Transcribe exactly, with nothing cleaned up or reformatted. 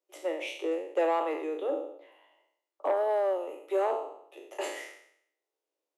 bitmemişti, devam ediyordu. Aa, ya